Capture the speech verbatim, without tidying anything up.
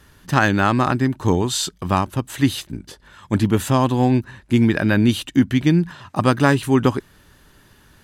Teilnahme an dem Kurs war verpflichtend und die Beförderung ging mit einer nicht üppigen, aber gleichwohl doch